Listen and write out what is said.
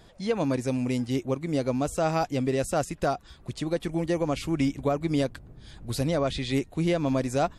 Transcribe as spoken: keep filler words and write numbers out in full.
yiyamamariza mu murenge wa Rwimiyaga mu masaha ya mbere ya saa sita ku kibuga cy'urwunge rw'amashuri rwa Rwimiyaga. Gusa ntiyabashije kuhiyamamariza